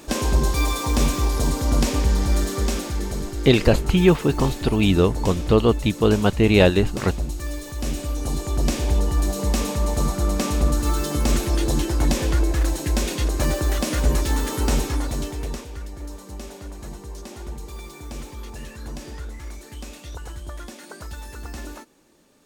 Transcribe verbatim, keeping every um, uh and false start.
El castillo fue construido con todo tipo de materiales